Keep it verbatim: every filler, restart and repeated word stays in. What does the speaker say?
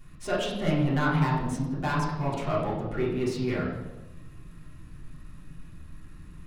Such a thing had not happened since the basketball trouble the previous year.